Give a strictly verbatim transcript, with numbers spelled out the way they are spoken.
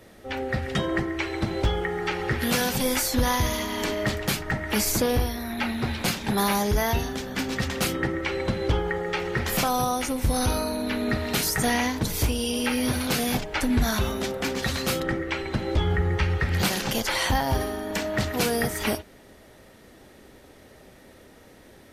Love is like a sin, my love, for the ones that feel it the most. Look at her with her